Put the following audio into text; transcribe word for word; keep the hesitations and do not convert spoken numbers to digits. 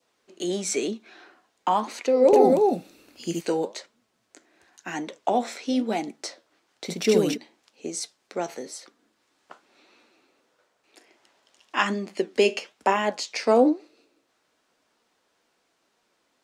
easy after all, all, he thought, and off he went to join his brothers. And the big bad troll?